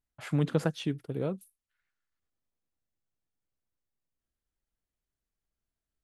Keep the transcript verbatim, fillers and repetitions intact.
Acho muito cansativo, tá ligado?